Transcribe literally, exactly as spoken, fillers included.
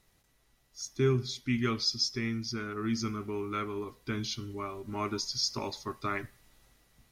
Still, Spiegel sustains a reasonable level of tension while Modesty stalls for time.